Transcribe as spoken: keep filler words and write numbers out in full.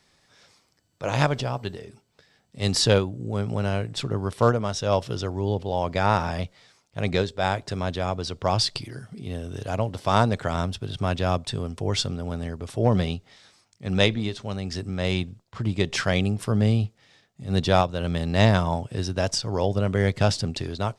But I have a job to do. And so when, when I sort of refer to myself as a rule of law guy, kind of goes back to my job as a prosecutor, you know, that I don't define the crimes, but it's my job to enforce them when they're before me. And maybe it's one of the things that made pretty good training for me in the job that I'm in now, is that that's a role that I'm very accustomed to. It's not